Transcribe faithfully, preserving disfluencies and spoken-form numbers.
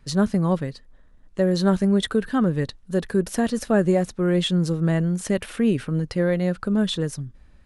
is nothing of it. There is nothing which could come of it that could satisfy the aspirations of men set free from the tyranny of commercialism.